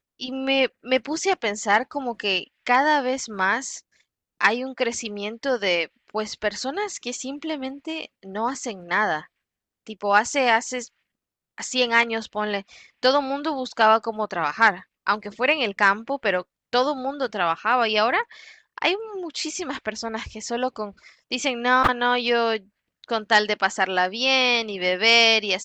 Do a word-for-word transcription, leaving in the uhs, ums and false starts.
Y me, me puse a pensar como que cada vez más hay un crecimiento de, pues, personas que simplemente no hacen nada. Tipo, hace, hace cien años, ponle, todo mundo buscaba cómo trabajar, aunque fuera en el campo, pero todo mundo trabajaba y ahora hay muchísimas personas que solo con, dicen, no, no, yo con tal de pasarla bien y beber y